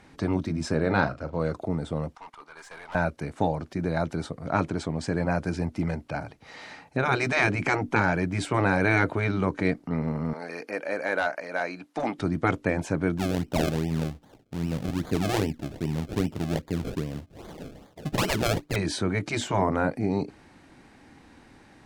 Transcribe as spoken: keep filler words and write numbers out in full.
tenuti di serenata, poi alcune sono appunto delle serenate forti, delle altre, so, altre sono serenate sentimentali. E allora l'idea di cantare e di suonare era quello che mh, era, era il punto di partenza per diventare un, un, un riferimento, un incontro di attenzione. Penso che chi suona